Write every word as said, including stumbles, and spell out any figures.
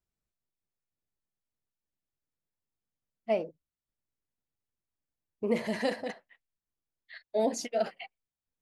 はい。面白い。